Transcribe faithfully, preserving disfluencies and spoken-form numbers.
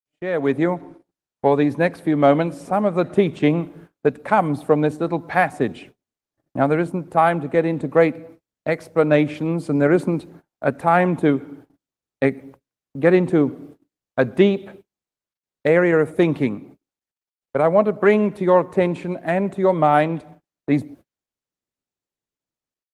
share with you for these next few moments some of the teaching that comes from this little passage. Now, there isn't time to get into great explanations, and there isn't a time to uh, get into a deep area of thinking. But I want to bring to your attention and to your mind these